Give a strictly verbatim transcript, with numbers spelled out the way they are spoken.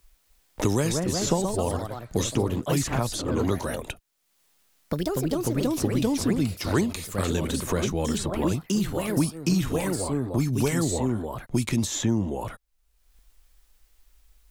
The rest, the rest is salt water, water or stored in ice caps and underground. But we don't, but we don't, but we don't, we don't simply drink our limited freshwater supply. We eat water. We eat water. We wear water. We consume water.